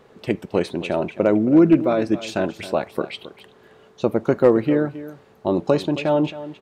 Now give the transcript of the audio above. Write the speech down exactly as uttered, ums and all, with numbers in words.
take the placement challenge, but I would advise that you sign up for Slack first. So if I click over here on the placement challenge,